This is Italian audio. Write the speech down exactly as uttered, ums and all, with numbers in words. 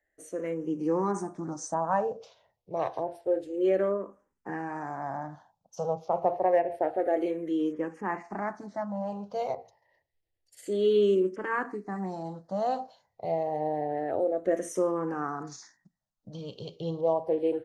Sono invidiosa, tu lo sai, ma a sto giro eh, sono stata attraversata dall'invidia, cioè praticamente, sì, praticamente eh, una persona di i- ignota identità